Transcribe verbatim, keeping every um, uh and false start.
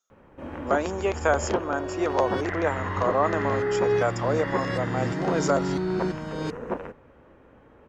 و این یک تأثیر منفی واقعی روی همکارانمان، شرکت‌هایمان و مجموع ظرفیت